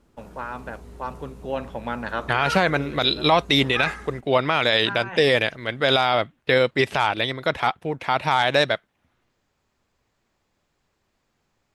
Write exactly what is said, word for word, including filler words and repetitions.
ของความแบบความกวนๆของมันนะครับอ่าใช่มันมันล่อตีนเนี่ยนะกวนๆมากเลยไอ้ใช่ดันเต้เนี่ยเหมือนเวลาแบบเจอปีศาจอะไรเงี้ยมันก็ท้าพูดท้าทายได้แบบ